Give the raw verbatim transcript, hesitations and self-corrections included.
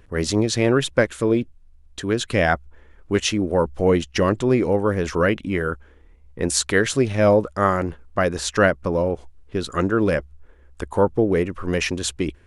raising his hand respectfully to his cap, which he wore poised jauntily over his right ear and scarcely held on by the strap below his under lip. The corporal waited permission to speak.